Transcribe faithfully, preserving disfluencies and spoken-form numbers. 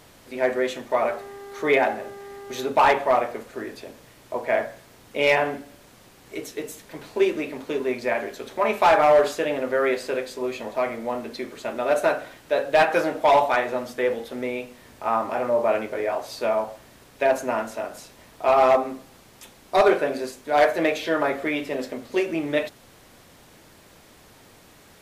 dehydration product, creatinine, which is a byproduct of creatine. Okay, and it's it's completely completely exaggerated. So twenty-five hours sitting in a very acidic solution, we're talking one to two percent. Now that's not that that doesn't qualify as unstable to me. Um, I don't know about anybody else, so that's nonsense. Um, other things is I have to make sure my creatine is completely mixed